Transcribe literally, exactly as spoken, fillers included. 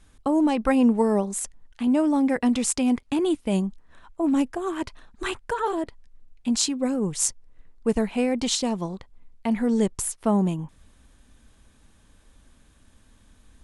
Oh, my brain whirls. I no longer understand anything. Oh, my God, my God! And she rose, with her hair disheveled and her lips foaming.